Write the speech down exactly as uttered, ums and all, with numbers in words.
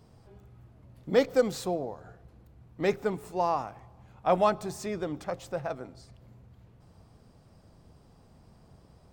Make them soar. Make them fly. I want to see them touch the heavens.